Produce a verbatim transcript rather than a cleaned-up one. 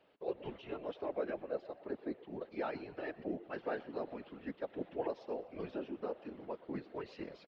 Todo dia nós trabalhamos nessa prefeitura, e ainda é pouco, mas vai ajudar muito o dia que a população nos ajudar a ter uma coisa, consciência.